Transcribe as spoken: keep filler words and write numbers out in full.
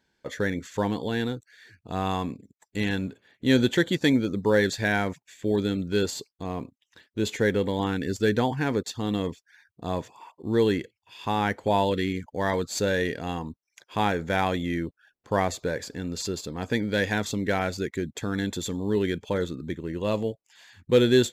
training from Atlanta. Um, and, you know, the tricky thing that the Braves have for them this um, this trade deadline is they don't have a ton of, of really high quality, or I would say um, high value prospects in the system. I think they have some guys that could turn into some really good players at the big league level, but it is